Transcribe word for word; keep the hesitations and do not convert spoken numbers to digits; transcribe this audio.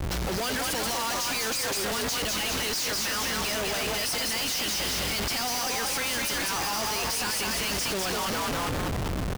a wonderful lodge here, so we want you to make this your mountain getaway destination and tell all your friends about all the exciting things going on.